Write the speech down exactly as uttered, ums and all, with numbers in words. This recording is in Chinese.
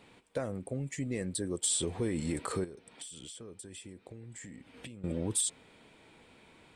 但工具链这个词汇也可指涉这些工具，并无此。